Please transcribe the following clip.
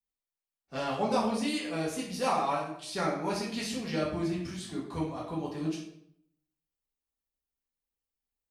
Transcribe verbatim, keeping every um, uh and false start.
Heu, Ronda Rousey, heu, c'est bizarre, alors tiens, moi c'est une question que j'ai à poser plus que com à commenter autre ch